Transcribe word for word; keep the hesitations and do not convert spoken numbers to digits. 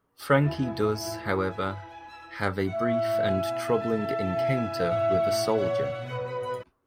Frankie does, however, have a brief and troubling encounter with a soldier.